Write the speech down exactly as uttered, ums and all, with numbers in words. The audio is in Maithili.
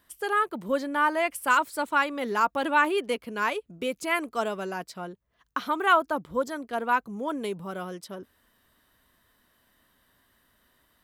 रेस्तराँक भोजनालयक साफ सफाइमे लापरवाही देखनाइ बेचैन करयवला छल आ हमरा ओतऽ भोजन करबाक मोन नहि भऽ रहल छल।